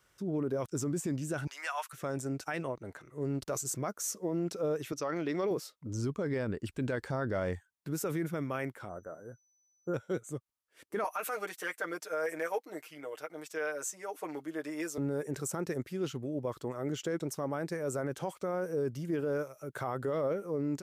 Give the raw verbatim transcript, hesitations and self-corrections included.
zuhole, der auch so ein bisschen die Sachen, die mir aufgefallen sind, einordnen kann. Und das ist Max und äh, ich würde sagen, legen wir los. Super gerne. Ich bin der Car-Guy. Du bist auf jeden Fall mein Car-Guy. so. Genau, anfangen würde ich direkt damit, äh, in der Opening Keynote hat nämlich der C E O von mobile punkt de so eine interessante empirische Beobachtung angestellt. Und zwar meinte er, seine Tochter, äh, die wäre Car Girl und